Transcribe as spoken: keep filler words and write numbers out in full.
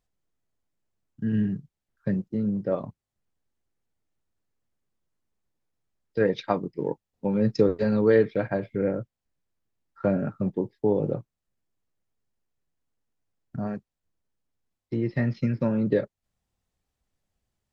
嗯，很近的，对，差不多。我们酒店的位置还是很很不错的。嗯，第一天轻松一点。